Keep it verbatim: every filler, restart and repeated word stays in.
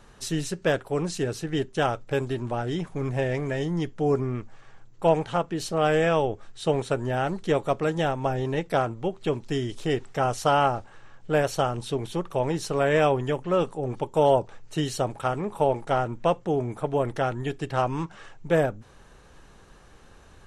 สี่สิบแปดคนเสียชีวิตจากแผ่นดินไหวรุนแรงในญี่ปุ่นกองทัพอิสราเอลส่งสัญญาณเกี่ยวกับระยะใหม่ในการบุกโจมตีเขตกาซาและศาลสูงสุดของอิสราเอลยกเลิกองค์ประกอบที่สำคัญของการปรับปรุงขบวนการยุติธรรมแบบ